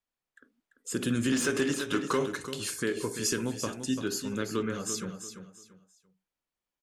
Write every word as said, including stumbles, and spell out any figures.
C'est une ville-satellite de Cork qui fait officiellement partie de son agglomération.